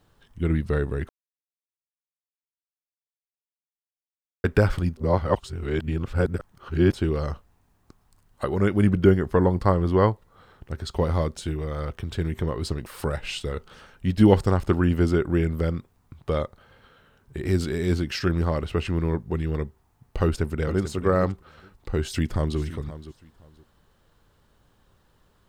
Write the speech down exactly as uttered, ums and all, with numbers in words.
You got to be very, very. I definitely not here to uh, like when when you've been doing it for a long time as well. Like it's quite hard to uh, continually come up with something fresh. So you do often have to revisit, reinvent, but it is it is extremely hard, especially when when you want to post every day on Instagram, post three times a week on.